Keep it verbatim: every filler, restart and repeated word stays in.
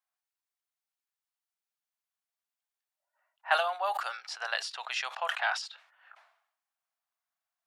Hello and welcome to the Let's Talk Azure podcast.